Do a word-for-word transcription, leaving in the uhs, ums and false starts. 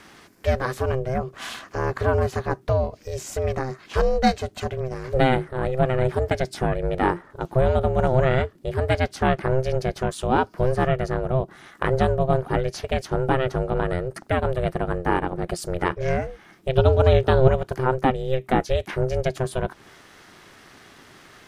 게 나서는데요. 아, 그런 회사가 또 있습니다. 현대제철입니다. 네, 어, 이번에는 현대제철입니다. 어, 고용노동부는 오늘 이 현대제철 당진제철소와 본사를 대상으로 안전보건관리 체계 전반을 점검하는 특별감독에 들어간다라고 밝혔습니다. 예? 이 노동부는 일단 오늘부터 다음 달 이 일까지 당진제철소를